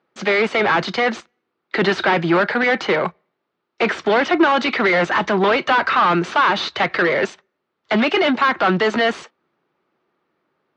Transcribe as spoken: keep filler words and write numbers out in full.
very same adjectives could describe your career too. Explore technology careers at Deloitte.com slash tech careers and make an impact on business,